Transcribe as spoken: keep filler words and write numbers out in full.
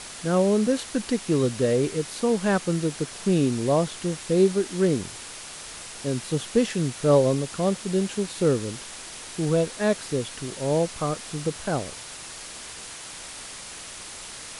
Now on this particular day it so happened that the Queen lost her favourite ring, and suspicion fell on the confidential servant who had access to all parts of the palace.